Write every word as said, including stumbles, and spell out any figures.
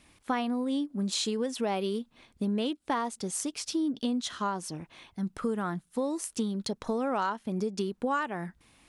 Finally, when she was ready, they made fast a sixteen inch hawser and put on full steam to pull her off into deep water.